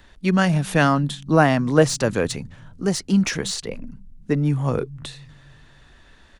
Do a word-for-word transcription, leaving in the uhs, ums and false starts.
You may have found lamb less diverting, less interesting than you hoped.